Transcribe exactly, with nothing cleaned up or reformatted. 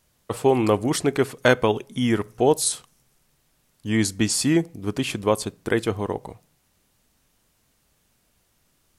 Микрофон наушників Apple AirPods ю ес бі-C дві тисячі двадцять третього року.